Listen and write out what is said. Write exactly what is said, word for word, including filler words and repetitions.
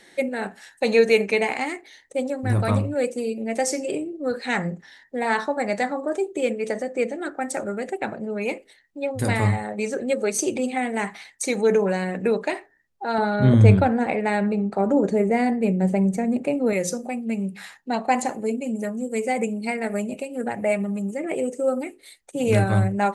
Nên là phải nhiều tiền cái đã. Thế nhưng mà Dạ có những vâng. người thì người ta suy nghĩ ngược hẳn, là không phải người ta không có thích tiền, vì thật ra tiền rất là quan trọng đối với tất cả mọi người ấy. Nhưng Dạ vâng. mà ví dụ như với chị đi ha, là chỉ vừa đủ là được á. Ờ, thế Ừ. còn lại là mình có đủ thời gian để mà dành cho những cái người ở xung quanh mình mà quan trọng với mình, giống như với gia đình hay là với những cái người bạn bè mà mình rất là yêu thương ấy, thì Dạ ờ, vâng. nó